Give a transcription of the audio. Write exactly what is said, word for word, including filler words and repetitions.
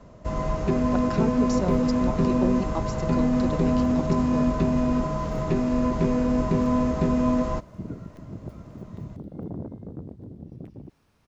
But Khan himself was not the only obstacle to the making of his work.